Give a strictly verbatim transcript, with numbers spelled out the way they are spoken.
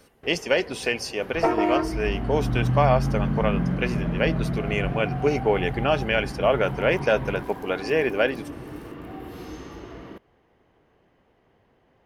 Eesti Väitlusseltsi ja Presidendi Kantselei koostöös kahe aasta tagant korraldatud presidendi väitlusturniir on mõeldud põhikooli ja gümnaasiumiealistele algajatele väitlejatele, et populariseerida välisus...